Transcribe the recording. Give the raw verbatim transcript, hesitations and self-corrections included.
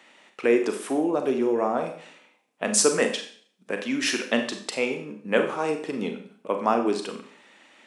Play the fool under your eye, and submit that you should entertain no high opinion of my wisdom.